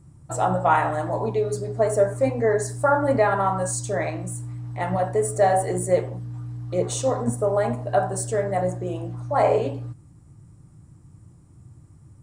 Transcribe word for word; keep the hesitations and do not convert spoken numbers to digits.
On the violin, what we do is we place our fingers firmly down on the strings, and what this does is it it shortens the length of the string that is being played,